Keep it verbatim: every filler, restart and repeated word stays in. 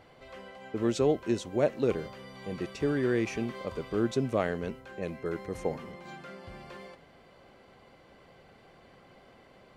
The result is wet litter and deterioration of the bird's environment and bird performance.